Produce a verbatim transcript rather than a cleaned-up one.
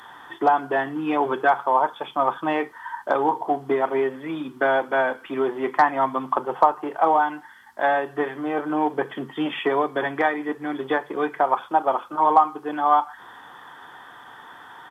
ئیسلامدا نییە و بەداخەوە هەر چەشنەڕەخنەیەک وەکو بێڕێزی بە پیرۆزیەکانیان بە مقدساتی ئەوان دەژمێرن و بە تونترین شێوە بەرەنگاری دەدنەوە لە جاتی ئەوەی کە ڕەخنە بە ڕەخنە وەڵام بدنەوە